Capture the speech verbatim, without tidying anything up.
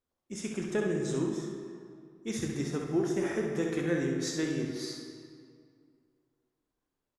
I-tikelt tamenzut, i teldi tawwurt i ḥedd akken ad yemmeslay yid-s.